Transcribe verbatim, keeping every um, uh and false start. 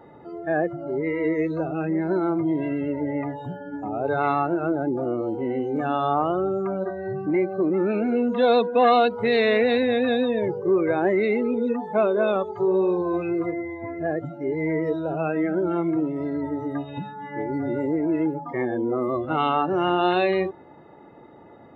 अकेला में हरान यार निकुंज पथे कुराई धरा फूल अकेला में केन आए